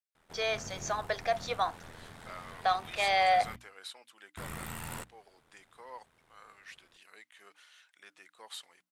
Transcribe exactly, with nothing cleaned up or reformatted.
C'est exemple le cap suivant. Donc, euh... c'est intéressant en tous les cas par rapport au décor. Euh, je te dirais que les décors sont